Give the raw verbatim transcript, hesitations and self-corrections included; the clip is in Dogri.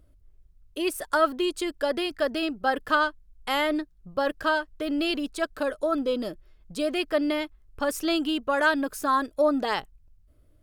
इस अवधि च कदें कदें बरखा, ऐह्‌न बरखा ते न्हेरी झक्खड़ होंदे न जेह्‌दे कन्नै फसलें गी बड़ा नुकसान होंदा ऐ।